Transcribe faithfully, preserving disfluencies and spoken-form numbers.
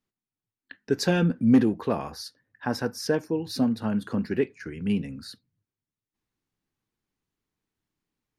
The term "middle class" has had several, sometimes contradictory, meanings.